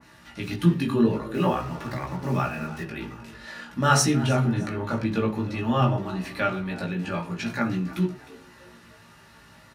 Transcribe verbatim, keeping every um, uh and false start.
e che tutti coloro che lo hanno potranno provare in anteprima. Ma Steve già con il primo capitolo continuava a modificare il meta del gioco, cercando in tutti